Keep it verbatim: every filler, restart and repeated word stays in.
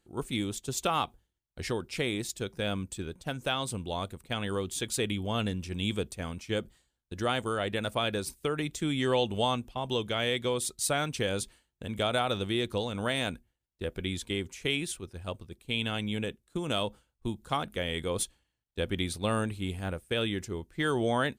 refused to stop. A short chase took them to the ten thousand block of County Road six eighty-one in Geneva Township. The driver, identified as thirty-two-year-old Juan Pablo Gallegos Sanchez, then got out of the vehicle and ran. Deputies gave chase with the help of the canine unit Kuno, who caught Gallegos. Deputies learned he had a failure to appear warrant